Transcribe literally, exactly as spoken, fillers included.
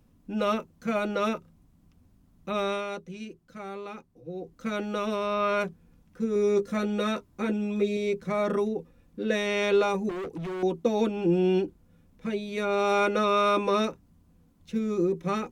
นะคณะอาทิคละโหคณาคือคณะอันมีคารุแลละหุอยู่ต้นพญานามะชื่อพระ